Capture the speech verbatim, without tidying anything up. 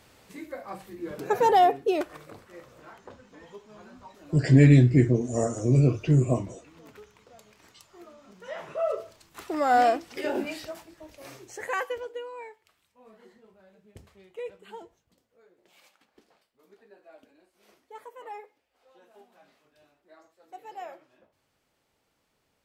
Here. The Canadian people are a little too humble. Kom maar. Ze gaat even door. Kijk dan. Ja, ga verder. Ga verder.